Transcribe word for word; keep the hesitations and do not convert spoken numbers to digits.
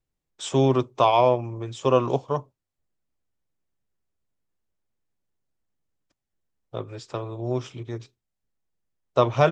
صورة طعام من صورة لأخرى. ما بنستخدموش لكده. طب هل